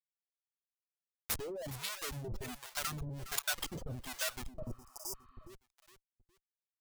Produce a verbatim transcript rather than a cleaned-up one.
empezaron a manifestar sus antipatía.